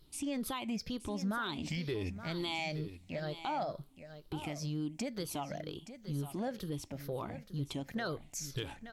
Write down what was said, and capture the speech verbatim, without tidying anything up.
see inside these people's minds. He did. And then you're like, oh, you're like because you did this already. You've lived this before. You took notes. Yeah.